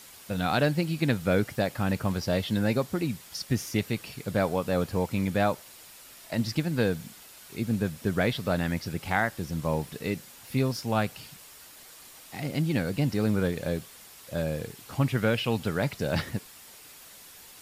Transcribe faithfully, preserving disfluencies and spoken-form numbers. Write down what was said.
I don't know. I don't think you can evoke that kind of conversation, and they got pretty specific about what they were talking about. And just given the, even the, the racial dynamics of the characters involved, it feels like, and, and you know, again, dealing with a, a, a controversial director,